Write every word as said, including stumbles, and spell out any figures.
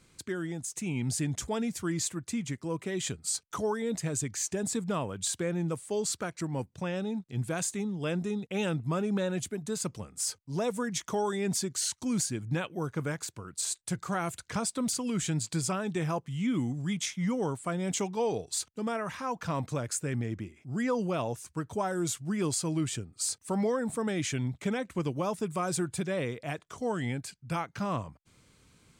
Experienced teams in twenty-three strategic locations. Corient has extensive knowledge spanning the full spectrum of planning, investing, lending, and money management disciplines. Leverage Corient's exclusive network of experts to craft custom solutions designed to help you reach your financial goals, no matter how complex they may be. Real wealth requires real solutions. For more information, connect with a wealth advisor today at corient dot com.